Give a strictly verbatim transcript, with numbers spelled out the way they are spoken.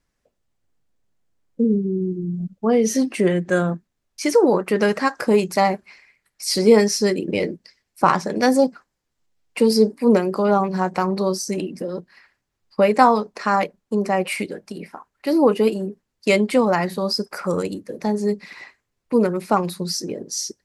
嗯，我也是觉得，其实我觉得它可以在实验室里面发生，但是就是不能够让它当做是一个回到它应该去的地方。就是我觉得以研究来说是可以的，但是不能放出实验室。